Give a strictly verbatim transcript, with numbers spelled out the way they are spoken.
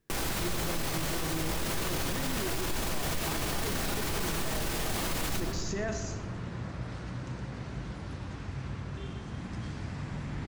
Success